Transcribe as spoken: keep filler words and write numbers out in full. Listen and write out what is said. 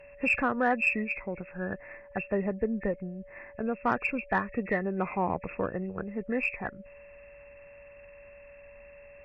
His comrades seized hold of her, as they had been bidden, and the fox was back again in the hall before anyone had missed him.